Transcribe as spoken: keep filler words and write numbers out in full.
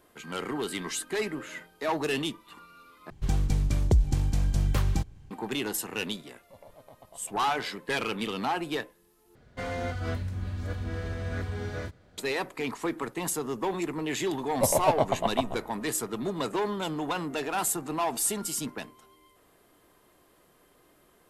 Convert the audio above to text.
Nas ruas e nos sequeiros é o granito. Cobrir a serrania. Soajo, terra milenária. Da época em que foi pertença de Dom Hermenegildo Gonçalves, marido da Condessa de Mumadona, no ano da graça de novecentos e cinquenta.